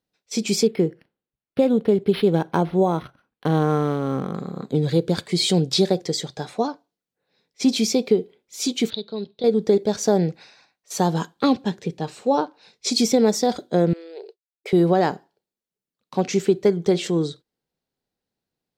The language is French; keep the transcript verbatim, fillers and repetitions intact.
Si tu sais que tel ou tel péché va avoir un, une répercussion directe sur ta foi, si tu sais que si tu fréquentes telle ou telle personne, ça va impacter ta foi, si tu sais, ma sœur, euh, que voilà, quand tu fais telle ou telle chose,